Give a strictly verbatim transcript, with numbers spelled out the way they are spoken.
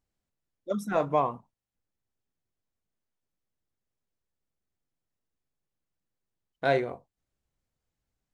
خمسة أربعة. أيوه.